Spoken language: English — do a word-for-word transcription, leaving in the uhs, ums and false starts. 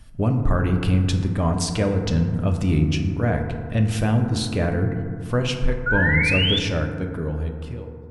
One party came to the gaunt skeleton of the ancient wreck and found the scattered, fresh-picked bones of the shark the girl had killed.